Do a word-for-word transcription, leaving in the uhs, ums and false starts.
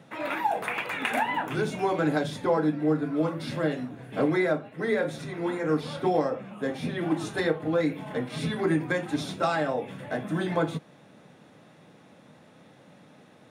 This woman has started more than one trend, and we have we have seen we at her store that she would stay up late and she would invent a style, and three months